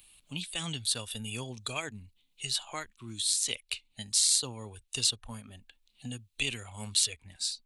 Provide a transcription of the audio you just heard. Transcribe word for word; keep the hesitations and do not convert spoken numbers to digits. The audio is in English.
When he found himself in the old garden, his heart grew sick and sore with disappointment and a bitter homesickness.